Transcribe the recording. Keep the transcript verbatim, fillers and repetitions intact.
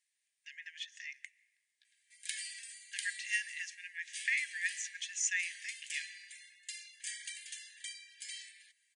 Let me know what you think. Number ten is one of my favorites, which is Saying Thank You.